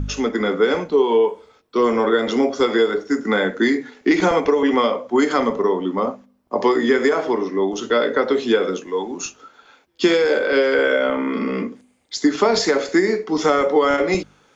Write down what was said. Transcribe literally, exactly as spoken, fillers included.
με την ΕΔΕΜ, το, τον οργανισμό που θα διαδεχτεί την ΑΕΠ. Είχαμε πρόβλημα που είχαμε πρόβλημα από, για διάφορους λόγους, εκατό χιλιάδες λόγους. Και ε, στη φάση αυτή που, θα, που ανοίγει